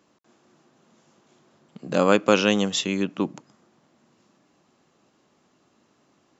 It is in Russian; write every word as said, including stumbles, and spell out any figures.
давай поженимся ютуб